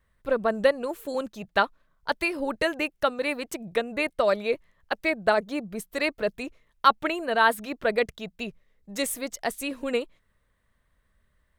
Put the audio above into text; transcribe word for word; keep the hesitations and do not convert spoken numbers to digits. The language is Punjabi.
ਪ੍ਰਬੰਧਨ ਨੂੰ ਫ਼ੋਨ ਕੀਤਾ ਅਤੇ ਹੋਟਲ ਦੇ ਕਮਰੇ ਵਿੱਚ ਗੰਦੇ ਤੌਲੀਏ ਅਤੇ ਦਾਗ਼ੀ ਬਿਸਤਰੇ ਪ੍ਰਤੀ ਆਪਣੀ ਨਾਰਾਜ਼ਗੀ ਪ੍ਰਗਟ ਕੀਤੀ ਜਿਸ ਵਿੱਚ ਅਸੀਂ ਹੁਣੇ